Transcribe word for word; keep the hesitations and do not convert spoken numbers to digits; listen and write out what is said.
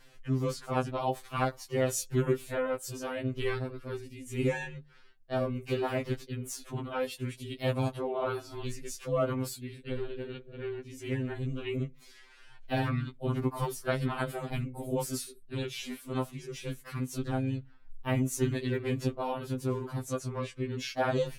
Du wirst quasi beauftragt, der Spiritfarer zu sein, der quasi die Seelen ähm, geleitet ins Totenreich durch die Everdoor, so ein riesiges Tor, da musst du die, äh, die Seelen dahin bringen. Ähm, und du bekommst gleich am Anfang ein großes äh, Schiff, und auf diesem Schiff kannst du dann einzelne Elemente bauen. Also du kannst da zum Beispiel einen Stall